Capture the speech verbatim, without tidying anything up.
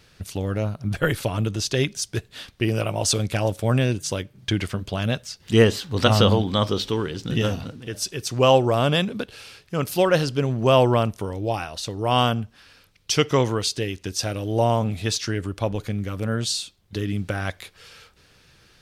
Florida. I'm very fond of the States, being that I'm also in California. It's like two different planets. Yes, well, that's um, a whole nother story, isn't it? Yeah, it's it's well run, and but you know, and Florida has been well run for a while. So Ron took over a state that's had a long history of Republican governors dating back